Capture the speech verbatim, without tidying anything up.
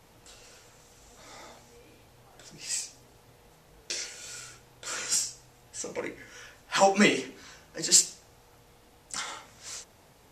Please. Please. Somebody help me. I just...